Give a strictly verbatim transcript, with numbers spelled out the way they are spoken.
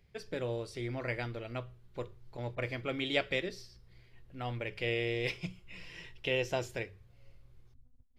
pero seguimos regándola, ¿no? Por, como por ejemplo Emilia Pérez. No, hombre, qué, qué desastre.